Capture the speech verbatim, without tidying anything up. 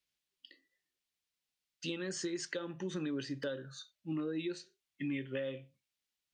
Tiene seis campus universitarios, uno de ellos en Israel.